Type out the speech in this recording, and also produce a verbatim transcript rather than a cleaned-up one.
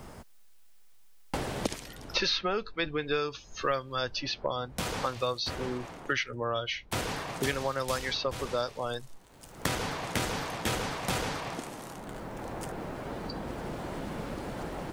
To smoke mid window from uh, T-spawn on Valve's new version of Mirage. You're going to want to align yourself with that line.